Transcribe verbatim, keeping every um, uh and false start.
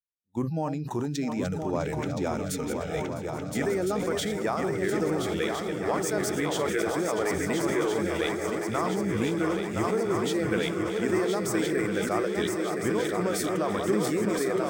Good morning குறுஞ்செய்தி அனுப்புவார் என்றும் யாரும் சொல்லவில்லை. இதையெல்லாம் பற்றி யாரும் எழுதவும் இல்லை. வாட்ஸ்அப் ஸ்கிரீன்ஷாட் எடுத்து அவரை நினைவுறுத்தவும் இல்லை. நாமும் நீங்களும் இவ்வளவு விஷயங்களை இதையெல்லாம் செய்கிற இந்த காலத்தில் வினோத்குமார் சுக்லா மட்டும் ஏன் இதையெல்லாம்